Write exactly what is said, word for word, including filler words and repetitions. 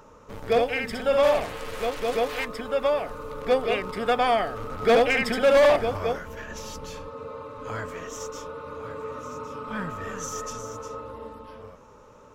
Go into the bar. Go, go, go into the bar. Go into the bar. Go into the bar. Go, go. Harvest. Harvest. Harvest. Harvest.